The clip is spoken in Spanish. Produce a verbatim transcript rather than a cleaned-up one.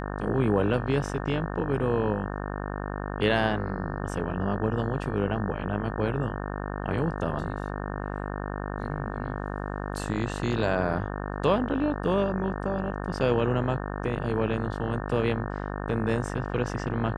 Uh, igual las vi hace tiempo, pero eran, no sé, igual no me acuerdo mucho, pero eran buenas, me acuerdo. A mí me gustaban. Sí, sí. Eran buenas. Sí, sí, la... todas en realidad, todas me gustaban harto. O sea, igual una más, te- igual en su momento habían tendencias, por así decirlo, más